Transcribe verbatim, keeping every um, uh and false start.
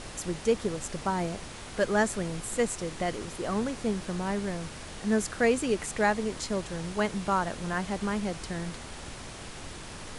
It's ridiculous to buy it, but Leslie insisted that it was the only thing for my room, and those crazy, extravagant children went and bought it when I had my head turned.